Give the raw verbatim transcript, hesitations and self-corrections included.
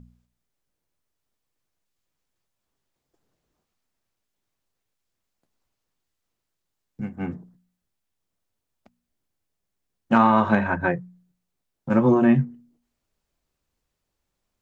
うんうん。ああ、はいはいはい。なるほどね。